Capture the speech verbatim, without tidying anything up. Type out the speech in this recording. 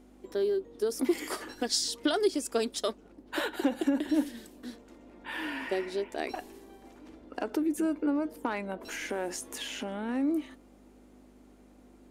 To do skutku, aż plany się skończą. Także tak. A tu widzę nawet fajna przestrzeń.